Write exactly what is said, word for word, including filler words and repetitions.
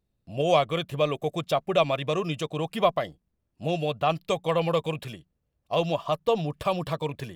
ମୋ ଆଗରେ ଥିବା ଲୋକକୁ ଚାପୁଡ଼ା ମାରିବାରୁ ନିଜକୁ ରୋକିବା ପାଇଁ ମୁଁ ମୋ ଦାନ୍ତ କଡ଼ମଡ଼ କରୁଥିଲି ଆଉ ମୋ ହାତ ମୁଠା ମୁଠା କରୁଥିଲି।